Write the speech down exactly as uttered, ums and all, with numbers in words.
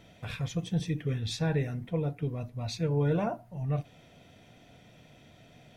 jasotzen zituen sare antolatu bat bazegoela onartu zuen.